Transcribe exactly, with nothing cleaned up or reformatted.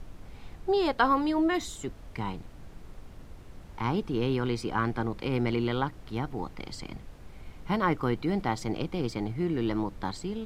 Mie tahon miun mössykkäin. Äiti ei olisi antanut Eemelille lakkia vuoteeseen. Hän aikoi työntää sen eteisen hyllylle, mutta silti